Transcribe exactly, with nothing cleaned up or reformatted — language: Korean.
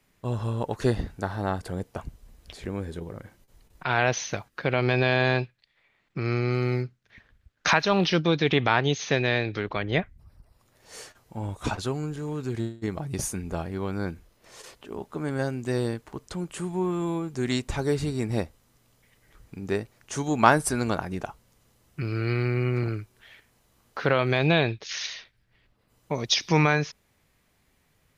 어허, 오케이. 나 하나 정했다. 질문해줘, 그러면. 알았어. 그러면은, 음, 가정주부들이 많이 쓰는 물건이야? 어, 가정주부들이 많이 쓴다. 이거는 조금 애매한데, 보통 주부들이 타겟이긴 해. 근데, 주부만 쓰는 건 아니다. 음, 그러면은, 어, 주부만